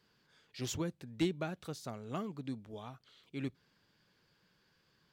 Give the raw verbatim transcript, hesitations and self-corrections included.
Je souhaite débattre sans langue de bois et le